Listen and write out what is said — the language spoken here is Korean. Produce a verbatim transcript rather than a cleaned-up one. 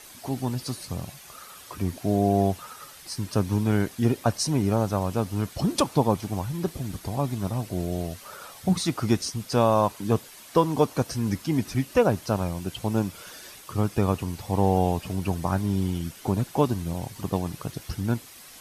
꾸곤 했었어요. 그리고 진짜 눈을 일, 아침에 일어나자마자 눈을 번쩍 떠가지고 막 핸드폰부터 확인을 하고, 혹시 그게 진짜였던 것 같은 느낌이 들 때가 있잖아요. 근데 저는 그럴 때가 좀 덜어 종종 많이 있곤 했거든요. 그러다 보니까 이제 불면